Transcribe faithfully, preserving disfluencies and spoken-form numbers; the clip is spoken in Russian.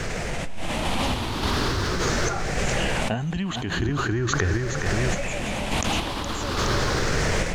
Андрюшка, хрю, хрюшка, хрюшка, хрюшка.